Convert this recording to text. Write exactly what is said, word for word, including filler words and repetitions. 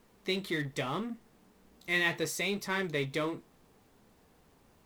think you're dumb, and at the same time they don't